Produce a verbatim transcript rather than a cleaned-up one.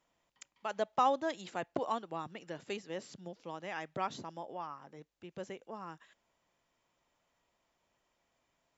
but the powder if I put on !wah! make the face very smooth lor then I brush some more !wah! the people say !wah!